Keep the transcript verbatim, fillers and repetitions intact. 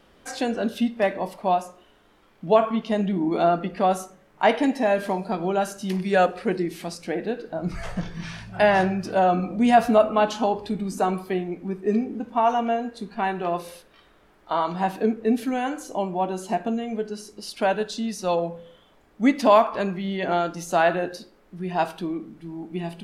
Questions and feedback, of course, what we can do, uh, because I can tell from Carola's team we are pretty frustrated, um, and um, we have not much hope to do something within the parliament to kind of um, have influence on what is happening with this strategy. So we talked and we uh, decided we have to do we have to